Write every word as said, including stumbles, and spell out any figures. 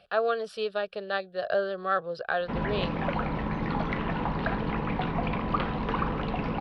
I want to see if I can knock the other marbles out of the ring.